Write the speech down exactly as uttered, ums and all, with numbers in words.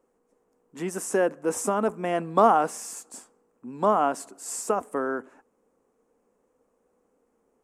Jesus said, the Son of Man must, must suffer